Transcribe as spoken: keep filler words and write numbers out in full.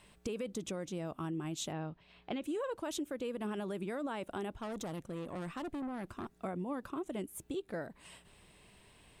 David DiGiorgio on my show. And if you have a question for David on how to live your life unapologetically or how to be more or more confident speaker,